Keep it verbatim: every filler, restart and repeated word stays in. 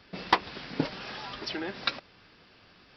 What's your name?